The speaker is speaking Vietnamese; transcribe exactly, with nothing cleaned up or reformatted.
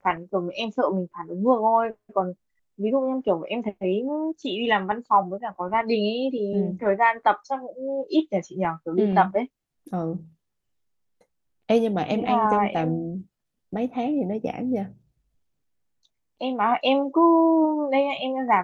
phản kiểu em sợ mình phản ứng ngược thôi. Còn ví dụ như kiểu em thấy chị đi làm văn phòng với cả có gia đình ấy thì Ừ. thời gian tập chắc cũng ít nhỉ chị nhỉ, kiểu đi tập Ừ. ấy. Ừ. Ê, nhưng mà em Thế ăn là trong tầm em mấy tháng thì nó giảm chưa? em mà em cứ đây nha, em đã giảm